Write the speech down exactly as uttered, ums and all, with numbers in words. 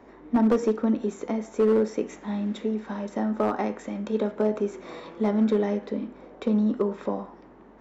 Number sequence is S zero six nine three five seven four X and date of birth is eleven July twenty oh four.